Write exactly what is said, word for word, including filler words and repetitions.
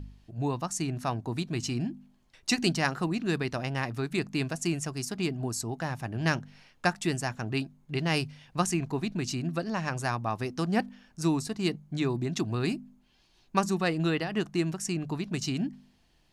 mua vaccine phòng Covid mười chín. Trước tình trạng không ít người bày tỏ e ngại với việc tiêm vaccine sau khi xuất hiện một số ca phản ứng nặng, các chuyên gia khẳng định đến nay vaccine Covid mười chín vẫn là hàng rào bảo vệ tốt nhất dù xuất hiện nhiều biến chủng mới. Mặc dù vậy, người đã được tiêm vaccine Covid mười chín